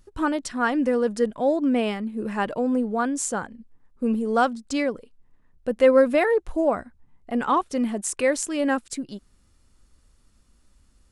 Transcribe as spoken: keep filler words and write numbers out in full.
Upon a time there lived an old man who had only one son, whom he loved dearly, but they were very poor and often had scarcely enough to eat.